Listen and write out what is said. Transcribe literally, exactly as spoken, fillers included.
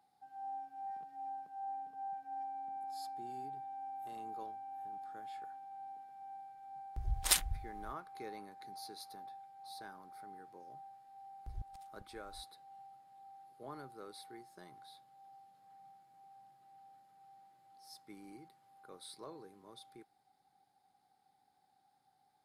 Speed, angle, and pressure. If you're not getting a consistent sound from your bowl, adjust one of those three things. Speed, go slowly. Most people